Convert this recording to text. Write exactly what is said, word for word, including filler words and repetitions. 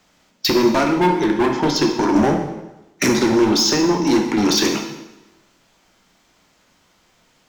Sin embargo, el Golfo se formó entre el Mioceno y el Plioceno.